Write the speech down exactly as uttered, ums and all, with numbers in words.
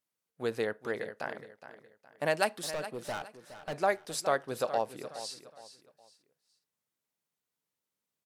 with their prayer time. And I'd like to start with that. I'd like to start with the obvious.